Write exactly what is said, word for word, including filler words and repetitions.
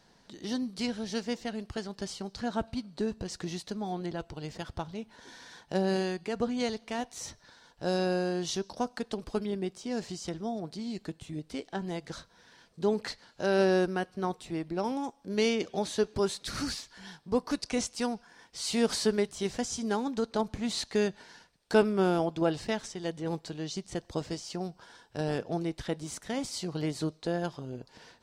Je, ne dire, je vais faire une présentation très rapide d'eux, parce que justement, on est là pour les faire parler. Euh, Gabriel Katz, euh, je crois que ton premier métier, officiellement, on dit que tu étais un nègre. Donc, euh, maintenant, tu es blanc, mais on se pose tous beaucoup de questions sur ce métier fascinant, d'autant plus que, comme euh, on doit le faire, c'est la déontologie de cette profession, euh, on est très discret sur les auteurs euh,